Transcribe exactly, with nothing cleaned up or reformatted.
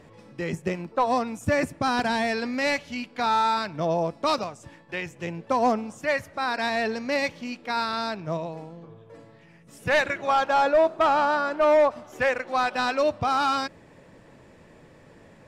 Desde entonces para el mexicano, todos, desde entonces para el mexicano, ser guadalupano, ser guadalupano.